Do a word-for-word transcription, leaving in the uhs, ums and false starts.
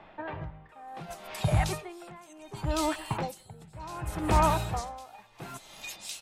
Everything that you do makes me want some more.